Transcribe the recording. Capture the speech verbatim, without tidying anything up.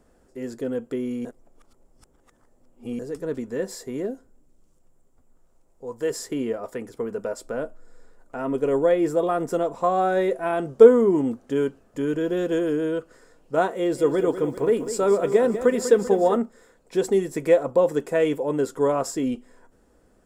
is going to be... Is it going to be this here? Or this here, I think is probably the best bet. And we're going to raise the lantern up high, and boom! Do, do, do, do, do. That is the riddle complete. So again, pretty simple one. Just needed to get above the cave on this grassy